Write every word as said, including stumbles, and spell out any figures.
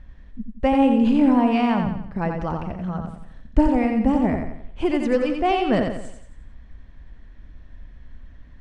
"Bang, here I am!" cried Blockhead Hans. "Better and better! It is really famous!"